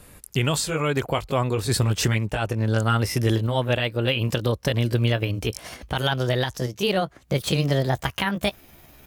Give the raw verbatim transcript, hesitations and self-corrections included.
I nostri eroi del quarto angolo si sono cimentati nell'analisi delle nuove regole introdotte nel duemilaventi, parlando dell'atto di tiro, del cilindro dell'attaccante